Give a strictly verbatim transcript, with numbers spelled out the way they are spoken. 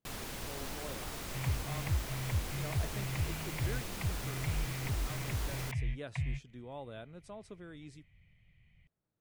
Yes, we should do all that, and it's also very easy